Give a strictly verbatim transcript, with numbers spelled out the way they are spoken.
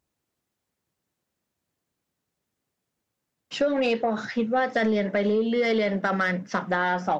ช่วงนี้ปอคิดว่าจะเรียนไปเรื่อยๆเรียนประมาณสัปดาห์ละสอง